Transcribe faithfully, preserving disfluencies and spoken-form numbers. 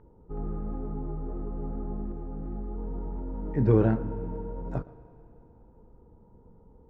Ed ora